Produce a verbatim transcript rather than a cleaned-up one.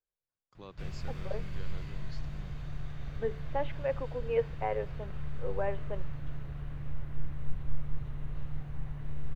Que lá tem cenas okay. de Indiana Jones também. Mas sabes como é que eu conheço Harrison, o Harrison?